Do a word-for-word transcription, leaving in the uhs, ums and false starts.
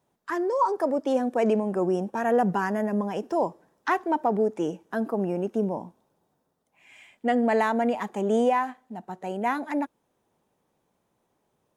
Ano ang kabutihang pwede mong gawin para labanan ang mga ito at mapabuti ang community mo? Nang malaman ni Atalia na patay na ang anak